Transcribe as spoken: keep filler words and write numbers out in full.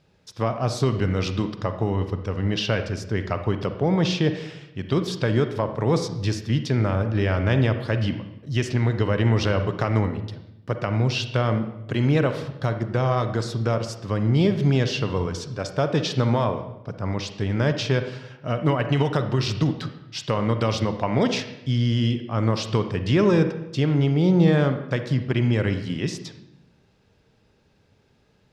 особенно ждут какого-то вмешательства и какой-то помощи. И тут встает вопрос, действительно ли она необходима, если мы говорим уже об экономике. Потому что примеров, когда государство не вмешивалось, достаточно мало, потому что иначе ну, от него как бы ждут, что оно должно помочь, и оно что-то делает. Тем не менее, такие примеры есть.